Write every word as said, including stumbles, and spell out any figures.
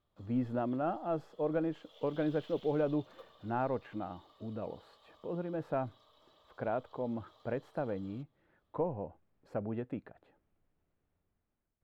významná a z organizačného pohľadu náročná udalosť. Pozrime sa v krátkom predstavení, koho sa bude týkať.